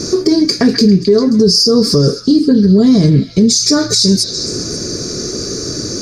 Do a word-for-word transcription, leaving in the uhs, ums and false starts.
don't think I can build the sofa even when instructions